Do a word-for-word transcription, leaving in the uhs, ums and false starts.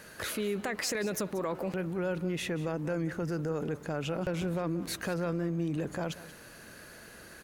Krwi tak średnio co pół roku. Regularnie się badam i chodzę do lekarza. Zażywam wskazane mi lekarstwa.